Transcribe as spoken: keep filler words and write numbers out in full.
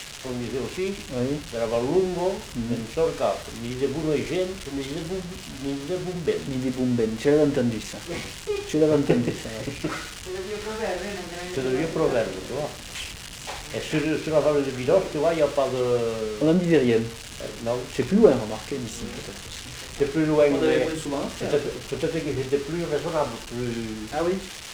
com o Museu X, grava Lumbo, Tensor Cap, Midi Bunoigent, Midi Bumben. Midi Bumben, c'era tantissimo. C'era tantissimo. C'era due proverbi, tu vois. Et sur, sur la vallée de Vidoche, tu vois, il n'y a pas de... On n'en disait rien. Euh, non. C'est plus loin, remarquez, ici, peut-être aussi. C'est plus loin, mais... Peut-être que c'était plus raisonnable, plus... Ah oui.